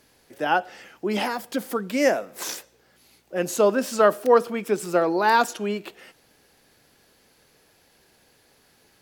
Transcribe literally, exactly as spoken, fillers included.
that, we have to forgive. And so this is our fourth week. This is our last week.